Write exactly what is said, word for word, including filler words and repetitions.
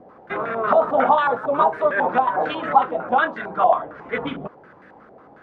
Hustle hard, so my circle got keys like a dungeon guard. If he